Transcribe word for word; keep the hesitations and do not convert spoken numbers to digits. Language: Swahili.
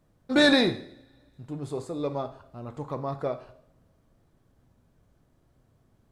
mbili. Mtume swalla sallama anatoka Maka